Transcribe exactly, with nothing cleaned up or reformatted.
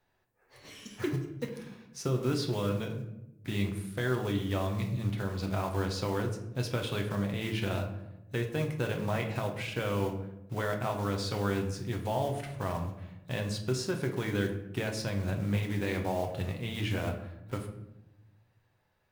So this one, being fairly young in terms of Alvarez swords, especially from Asia, they think that it might help show where Alvarez swords evolved from, and specifically they're guessing that maybe they evolved in Asia.